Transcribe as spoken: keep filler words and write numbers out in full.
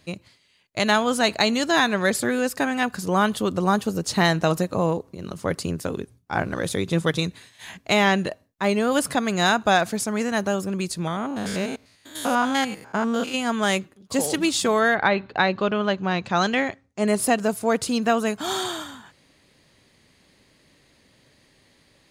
And I was like, I knew the anniversary was coming up because launch the launch was the tenth. I was like, oh, you know, the fourteenth, so our anniversary, June fourteenth. And I knew it was coming up, but for some reason I thought it was going to be tomorrow. Okay. So I'm like, I'm looking, I'm like, just Cold. to be sure, I, I go to like my calendar and it said the fourteenth. I was like, oh.